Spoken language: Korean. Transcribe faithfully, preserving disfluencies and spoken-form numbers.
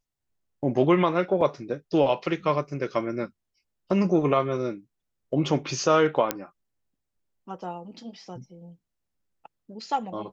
어, 먹을만 할 것 같은데? 또 아프리카 같은 데 가면은 한국 라면은 엄청 비쌀 거 아니야. 맞아. 엄청 비싸지. 못 사 어, 먹어.